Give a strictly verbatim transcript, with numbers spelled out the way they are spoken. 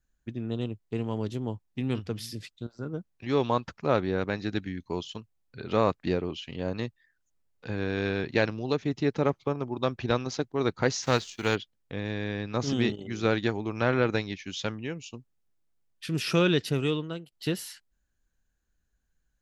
Bir dinlenelim. Benim amacım o. Hı Bilmiyorum hı. tabii sizin fikrinizde de. Yo, mantıklı abi ya. Bence de büyük olsun. E, Rahat bir yer olsun yani. Ee, yani Muğla Fethiye taraflarını buradan planlasak bu arada kaç saat sürer? Ee, nasıl bir Hmm. güzergah olur? Nerelerden geçiyoruz sen biliyor musun? Şimdi şöyle çevre yolundan gideceğiz.